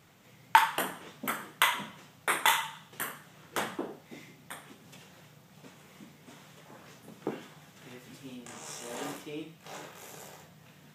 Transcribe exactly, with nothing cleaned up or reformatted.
fifteen, seventeen.